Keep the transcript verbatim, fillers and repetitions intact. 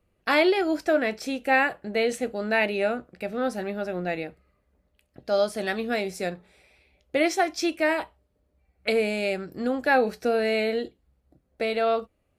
A él le gusta una chica del secundario, que fuimos al mismo secundario, todos en la misma división. Pero esa chica eh, nunca gustó de él, pero